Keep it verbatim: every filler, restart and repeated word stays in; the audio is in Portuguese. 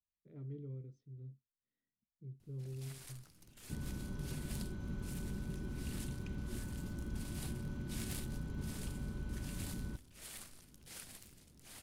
é a melhor, assim, né? Então,